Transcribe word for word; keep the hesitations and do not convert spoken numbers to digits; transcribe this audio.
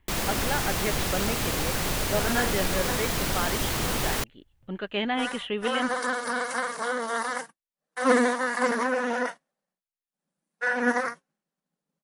अगला अध्यक्ष बनने के लिए गवर्नर जनरल से सिफारिश की जाएगी। उनका कहना है कि श्री विलियम